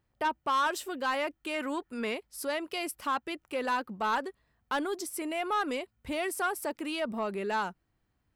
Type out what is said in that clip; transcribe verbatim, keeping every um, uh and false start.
टा पार्श्व गायक के रूपमे स्वयंकेँ स्थापित कयलाक बाद अनुज सिनेमामे फेरसँ सक्रिय भऽ गेलाह।